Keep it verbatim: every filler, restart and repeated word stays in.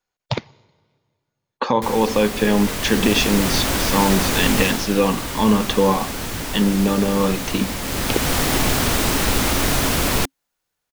Koch also filmed traditions, songs and dances on Onotoa and Nonouti.